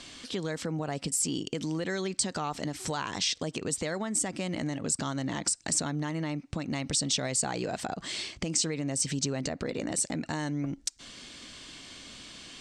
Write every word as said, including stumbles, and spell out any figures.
From what I could see, it literally took off in a flash. Like it was there one second and then it was gone the next. So I'm ninety-nine point nine percent sure I saw a U F O. Thanks for reading this if you do end up reading this. I'm, um,